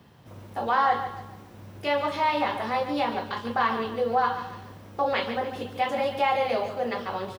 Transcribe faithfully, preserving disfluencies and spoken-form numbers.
แต่ว่าแก้มก็แค่อยากจะให้พี่แยมแบบอธิบายนิดนึงว่าตรงไหนที่มันผิดแก้มจะได้แก้ได้เร็วขึ้นนะคะบางที